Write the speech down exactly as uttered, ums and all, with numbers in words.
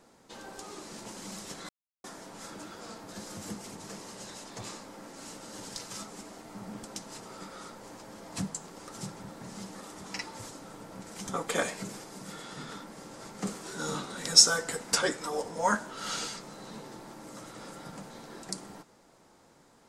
Okay. Uh, I guess that could tighten a little more.